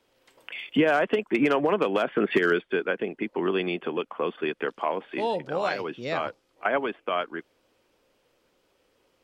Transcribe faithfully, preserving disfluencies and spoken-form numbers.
Yeah, I think that, you know, one of the lessons here is that I think people really need to look closely at their policies. Oh, you know, boy, I always yeah. thought, I always thought. Re-